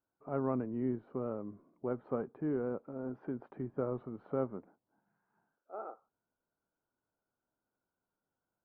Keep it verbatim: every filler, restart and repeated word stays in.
I run a news um, website too uh, uh, since two thousand seven. Ah.